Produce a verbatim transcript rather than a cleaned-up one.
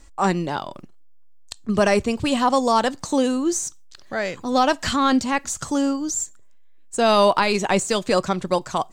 unknown. But I think we have a lot of clues. Right. A lot of context clues. So I I still feel comfortable call,